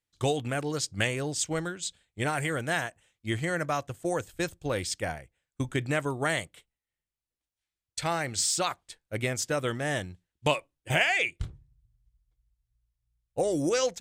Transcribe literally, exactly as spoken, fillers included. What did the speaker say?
Gold medalist male swimmers, you're not hearing that. You're hearing about the fourth, fifth place guy who could never rank. Time sucked against other men, but hey, oh, Will